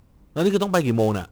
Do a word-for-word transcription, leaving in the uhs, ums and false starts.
แล้วนี่คือต้องไปกี่โมงเนี่ย